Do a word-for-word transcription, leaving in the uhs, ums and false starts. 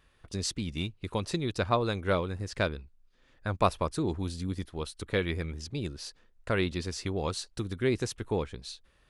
In Speedy, he continued to howl and growl in his cabin, and Passepartout, whose duty it was to carry him his meals, courageous as he was, took the greatest precautions.